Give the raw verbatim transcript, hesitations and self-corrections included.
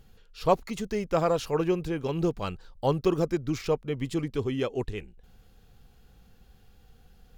সবকিছুতেই তাঁহারা ষড়যন্ত্রের গন্ধ পান, অন্তর্ঘাতের দুঃস্বপ্নে বিচলিত হইয়া ওঠেন